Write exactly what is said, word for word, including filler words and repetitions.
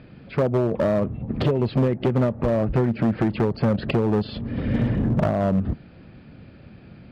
Trouble uh, killed us, Mick. Giving up uh, thirty-three free throw attempts killed us. Um,